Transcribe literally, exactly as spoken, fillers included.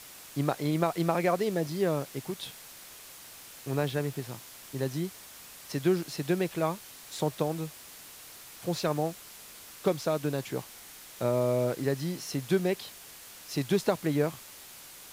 Il m'a il m'a il m'a regardé, il m'a dit euh, écoute, on n'a jamais fait ça. Il a dit ces deux, ces deux mecs-là s'entendent foncièrement comme ça de nature. Euh, il a dit ces deux mecs, ces deux star players,